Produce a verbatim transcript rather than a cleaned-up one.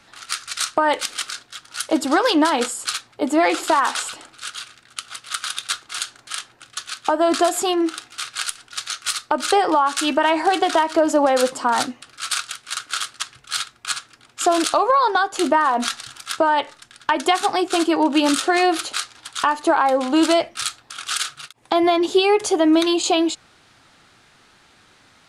but it's really nice. It's very fast. Although it does seem a bit locky, but I heard that that goes away with time. So overall, not too bad, but I definitely think it will be improved after I lube it. And then here to the mini Shang